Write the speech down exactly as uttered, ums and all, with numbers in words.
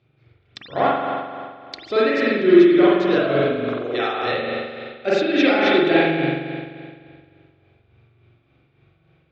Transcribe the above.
Right? So the next thing you do is you go into that open courtyard there. As soon as you actually gain